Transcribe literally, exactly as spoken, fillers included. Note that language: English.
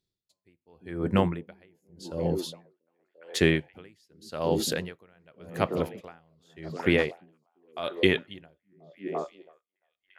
people who would normally behave themselves to police themselves, and you're going to end up with a couple of clowns who create, uh, it, you know,